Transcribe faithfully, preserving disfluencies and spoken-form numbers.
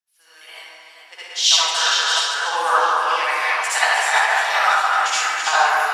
shelters over